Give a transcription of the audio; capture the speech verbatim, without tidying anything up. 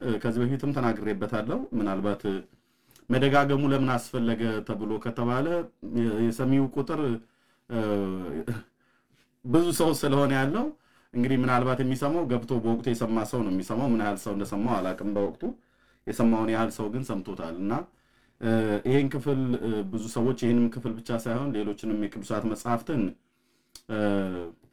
ከዚህ በፊትም ተናግሬበታለሁ ምናልባት መደጋገሙ ለምን አስፈለገ ተብሎ ከተባለ የሰሚው ቁጥር ብዙ ሰው ስለሆነ ያለው እንግዲህ ምናልባት የሚሰማው ገብቶ በወቅቱ የሰማ ሰው ነው የሚሰማው ምን ያህል ሰው እንደሰማው አላቅም በወቅቱ የሰማውን ያህል ሰው ግን ሰምቶታልና ይሄን ክፍል ብዙ ሰዎች ይሄንም ክፍል ብቻ ሳይሆን ሌሎችንም የቅዱሳት መጻሕፍትን